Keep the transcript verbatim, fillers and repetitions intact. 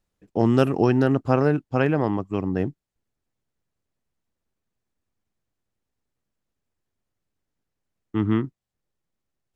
Onların oyunlarını paralel, parayla mı almak zorundayım? Hı hı.